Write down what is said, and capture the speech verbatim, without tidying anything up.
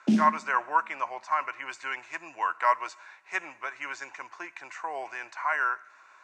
God was there working the whole time, but he was doing hidden work. God was hidden, but he was in complete control the entire